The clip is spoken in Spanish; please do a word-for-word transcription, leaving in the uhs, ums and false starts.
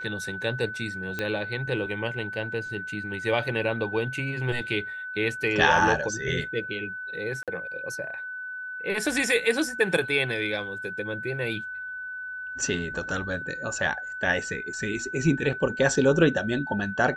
que nos encanta el chisme. O sea, a la gente lo que más le encanta es el chisme y se va generando buen chisme, que, que este habló Claro, con sí. este, que el, es, o sea, eso sí, se- eso sí te entretiene, digamos, te, te mantiene ahí. Sí, totalmente. O sea, está ese, ese, ese ese interés por qué hace el otro y también comentar